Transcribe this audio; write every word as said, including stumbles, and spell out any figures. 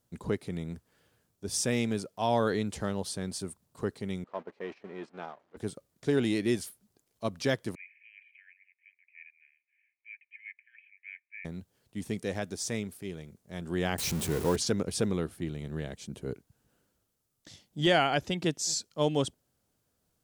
and quickening, the same as our internal sense of quickening complication is now. Because clearly it is objectively. And do you think they had the same feeling and reaction to it, or a sim- similar feeling and reaction to it? Yeah, I think it's almost